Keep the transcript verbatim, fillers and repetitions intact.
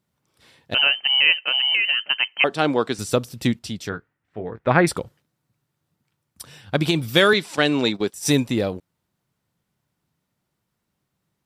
And part-time work as a substitute teacher for the high school. I became very friendly with Cynthia